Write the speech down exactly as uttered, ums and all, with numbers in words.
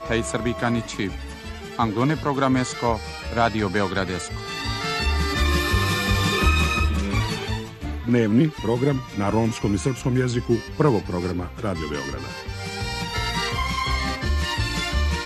Hej Srbikanići, Anglone programesko, Radio Beogradesko. Dnevni program na romskom i srpskom jeziku prvog programa Radio Beograda.